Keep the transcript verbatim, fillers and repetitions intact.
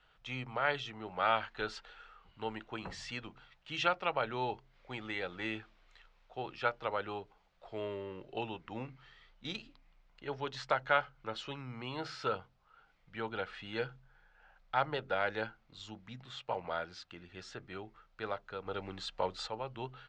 de mais de mil marcas, nome conhecido, que já trabalhou com Ilealê, já trabalhou com Olodum, e eu vou destacar na sua imensa biografia a medalha Zumbi dos Palmares que ele recebeu pela Câmara Municipal de Salvador